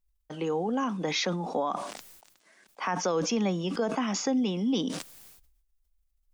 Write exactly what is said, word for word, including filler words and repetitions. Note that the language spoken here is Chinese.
流浪的生活。他走进了一个大森林里，